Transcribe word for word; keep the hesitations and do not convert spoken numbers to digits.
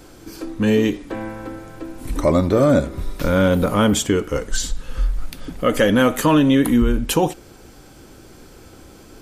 Me, Colin Dyer. And I'm Stuart Burks. Okay, now, Colin, you, you were talking...